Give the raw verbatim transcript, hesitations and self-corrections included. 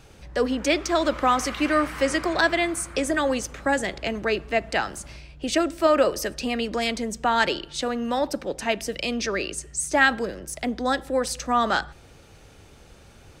Though he did tell the prosecutor physical evidence isn't always present in rape victims. He showed photos of Tammy Blanton's body, showing multiple types of injuries, stab wounds, and blunt force trauma.